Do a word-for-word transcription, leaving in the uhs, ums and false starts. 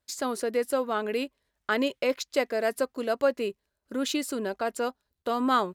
संसदेचो वांगडी आनी एक्स्चेकराचो कुलपती ऋषी सुनकाचो तो मांव.